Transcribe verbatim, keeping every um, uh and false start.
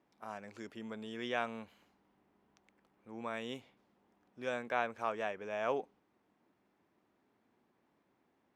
อ่านหนังสือพิมพ์วันนี้หรือยังรู้ไหมเรื่องการเป็นข่าวใหญ่ไปแล้ว